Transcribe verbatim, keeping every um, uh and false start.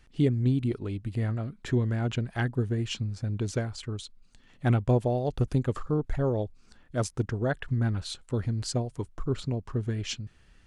he immediately began to imagine aggravations and disasters, and above all to think of her peril as the direct menace for himself of personal privation.